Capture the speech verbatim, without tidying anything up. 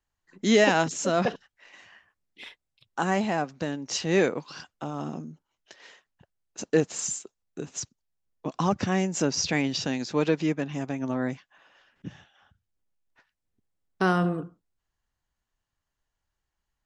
Yeah, so I have been too. Um, it's it's all kinds of strange things. What have you been having, Lori? Um,